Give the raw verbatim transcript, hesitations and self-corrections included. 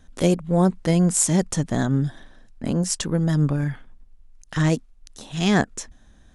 They'd want things said to them, things to remember. I can't.